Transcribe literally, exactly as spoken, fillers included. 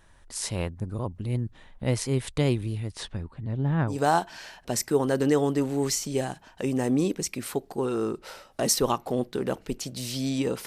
said the goblin, as if Davy had spoken aloud. Il va, parce qu'on a donné rendez-vous aussi à, à une amie, parce qu'il faut qu'elles se racontent leur petite vie